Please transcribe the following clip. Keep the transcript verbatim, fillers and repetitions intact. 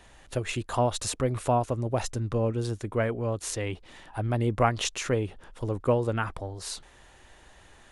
though she caused to spring forth on the western borders of the great world sea a many-branched tree full of golden apples.